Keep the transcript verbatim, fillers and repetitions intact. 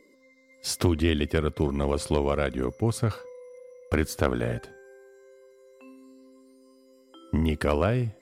Студия литературного слова «Радио Посох» представляет Николай